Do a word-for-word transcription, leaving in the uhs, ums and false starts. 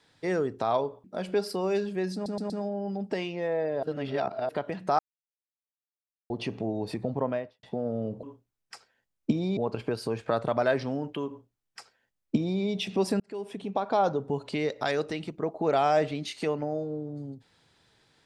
eu e tal, as pessoas às vezes não, não, não têm é, energia, fica apertado, ou tipo, se compromete com, e com outras pessoas pra trabalhar junto. E tipo, eu sinto que eu fico empacado, porque aí eu tenho que procurar gente que eu não